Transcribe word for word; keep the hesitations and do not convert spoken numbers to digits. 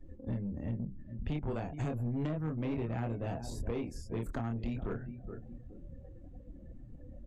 and, and people that have never made it out of that space. They've gone deeper.